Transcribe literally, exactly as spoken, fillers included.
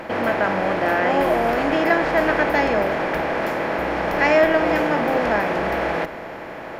Mata mo, Day. Oo, hindi lang siya nakatayo. Ayaw lang niyang mabuhay.